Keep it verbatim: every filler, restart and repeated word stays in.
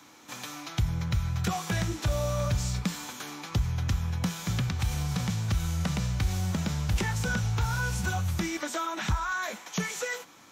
Open doors. Catch the buzz, the fever's on high. Chasing